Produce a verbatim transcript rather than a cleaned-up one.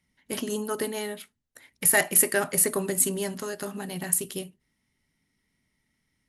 Es lindo tener esa- ese, co- ese convencimiento de todas maneras, así que